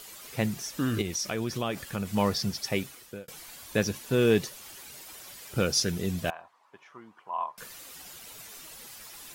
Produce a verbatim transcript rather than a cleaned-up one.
Kent mm. is. I always liked kind of Morrison's take that there's a third person in there, the true Clark,